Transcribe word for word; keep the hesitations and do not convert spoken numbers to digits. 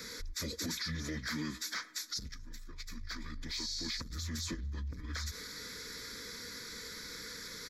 Pourquoi tu nous vends du rêve? Si tu veux me faire, je te tuerai dans chaque poche, des solutions, pas de murex.